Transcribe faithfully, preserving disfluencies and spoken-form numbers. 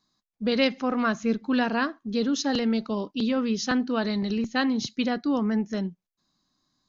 Bere forma zirkularra Jerusalemeko Hilobi Santuaren elizan inspiratu omen zen.